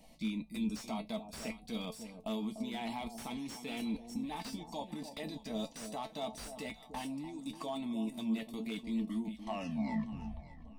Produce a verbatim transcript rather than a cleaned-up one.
in, in the startup sector. Uh, with me I have Sunny Sen, National Corporate Editor, Startups, Tech and New Economy, a Network eighteen Group.